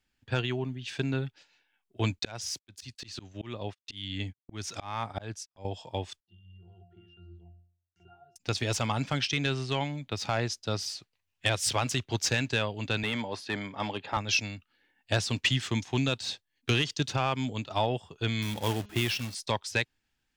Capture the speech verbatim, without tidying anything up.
Perioden, wie ich finde. Und das bezieht sich sowohl auf die U S A als auch auf die europäische Saison. Dass wir erst am Anfang stehen der Saison, das heißt, dass erst zwanzig Prozent der Unternehmen aus dem amerikanischen S und P fünfhundert berichtet haben und auch im europäischen Stoxx